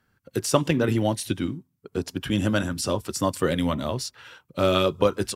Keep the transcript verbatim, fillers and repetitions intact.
It's something that he wants to do. It's between him and himself. It's not for anyone else. Uh, but it's